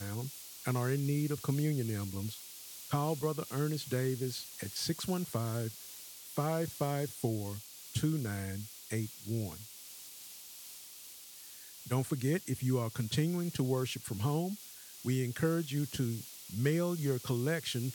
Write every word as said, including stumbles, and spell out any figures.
and are in need of communion emblems, call Brother Ernest Davis at six one five, five five four, two nine eight one. Don't forget, if you are continuing to worship from home, we encourage you to mail your collection